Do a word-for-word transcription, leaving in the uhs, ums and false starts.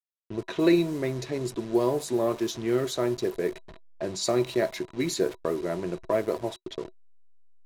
McLean maintains the world's largest neuroscientific and psychiatric research program in a private hospital.